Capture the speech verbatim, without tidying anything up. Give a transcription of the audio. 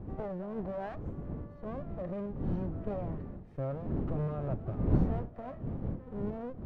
Selon glace sont régulières. Seul comme un lapin. Seul comme